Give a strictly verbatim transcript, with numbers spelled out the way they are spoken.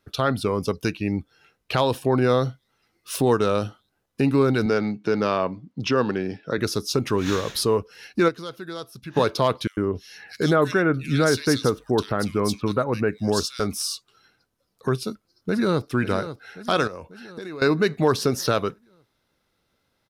time zones. I'm thinking California, Florida, England, and then then um, Germany. I guess that's Central Europe. So, you know, because I figure that's the people I talk to. And now, granted, the United States has four time zones, so that would make more sense. Or is it? Maybe I have three time. I don't know. Anyway, it would make more sense to have it